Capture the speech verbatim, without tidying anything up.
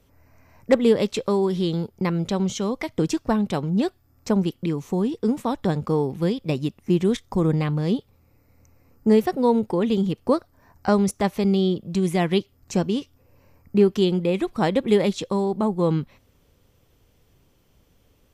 W H O hiện nằm trong số các tổ chức quan trọng nhất trong việc điều phối ứng phó toàn cầu với đại dịch virus corona mới. Người phát ngôn của Liên Hiệp Quốc, ông Stephane Dujarric cho biết, điều kiện để rút khỏi W H O bao gồm